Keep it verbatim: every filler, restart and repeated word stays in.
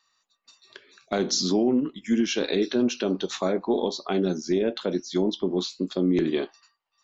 Als Sohn jüdischer Eltern stammte Falco aus einer sehr traditionsbewussten Familie.